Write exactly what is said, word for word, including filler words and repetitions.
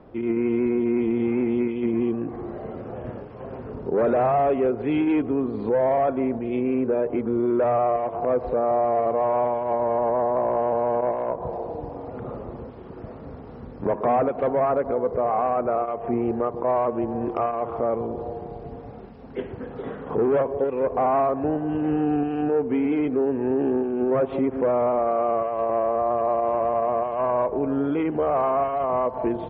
ولا يزيد الظالمين إلا خسارا وقال تبارك وتعالى في مقام آخر هو قرآن مبين وشفاء لما في